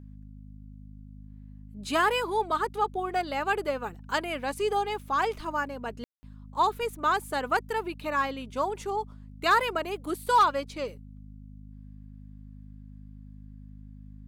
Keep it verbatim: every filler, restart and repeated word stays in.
જ્યારે હું મહત્ત્વપૂર્ણ લેવડ દેવડ અને રસીદોને ફાઈલ થવાને બદલે ઓફિસમાં સર્વત્ર વિખેરાયેલી જોઉં છું ત્યારે મને ગુસ્સો આવે છે.